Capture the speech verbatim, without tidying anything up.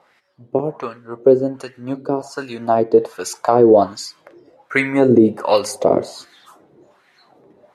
Barton represented Newcastle United for Sky One's Premier League All-Stars.